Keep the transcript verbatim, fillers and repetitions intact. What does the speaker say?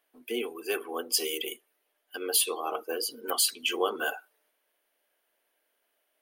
Bill n udabu azzayri ama s uɣerbaz neɣ seg leǧwameɛ.